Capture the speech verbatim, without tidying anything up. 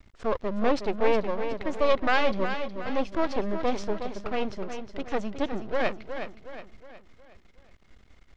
thought them most agreeable because they admired him, and they thought him the best sort of acquaintance because he didn't work.